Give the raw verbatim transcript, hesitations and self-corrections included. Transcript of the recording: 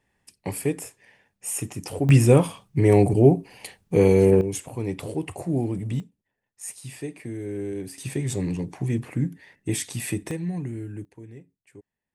En fait, c'était trop bizarre, mais en gros, heu, je prenais trop de coups au rugby, ce qui fait que ce qui fait que j'en j'en pouvais plus et je kiffais tellement le le poney, tu vois?